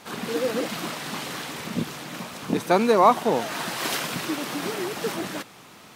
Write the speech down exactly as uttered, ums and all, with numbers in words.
Están debajo.